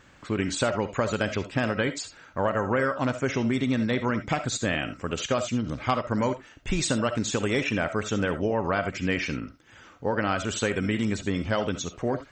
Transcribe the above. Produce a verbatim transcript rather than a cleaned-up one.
including several presidential candidates, are at a rare unofficial meeting in neighboring Pakistan for discussions on how to promote peace and reconciliation efforts in their war-ravaged nation. Organizers say the meeting is being held in support